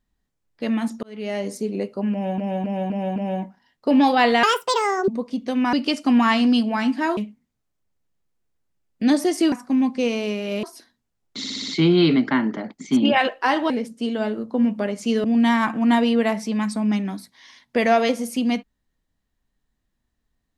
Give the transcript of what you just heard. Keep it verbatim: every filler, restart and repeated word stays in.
¿Qué más podría decirle? Como como como baladas, pero un poquito más que es como Amy Winehouse. No sé si es como que Sí, me encanta, sí, sí. al algo al estilo, algo como parecido, una una vibra así más o menos, pero a veces sí me